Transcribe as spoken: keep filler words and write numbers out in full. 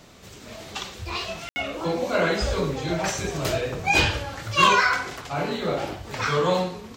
ここから一章のじゅうはち節まで、あるいは序論